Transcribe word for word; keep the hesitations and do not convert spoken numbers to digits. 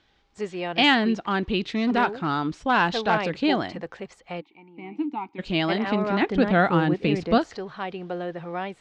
Ziziana and squeaked. On patreon.com slash Doctor Kaelin. To the cliff's edge anyway. Fans of Doctor Kaelin can connect with her on Facebook, still hiding below the horizon.